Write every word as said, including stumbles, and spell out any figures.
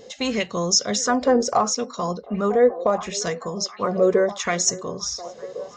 Vehicles are sometimes also called motor quadricycles or motor tricycles.